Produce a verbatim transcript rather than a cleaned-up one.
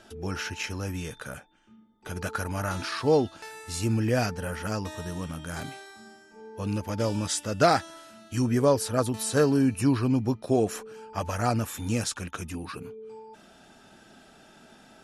больше человека. Когда корморан шел, земля дрожала под его ногами. Он нападал на стада и убивал сразу целую дюжину быков, а баранов несколько дюжин.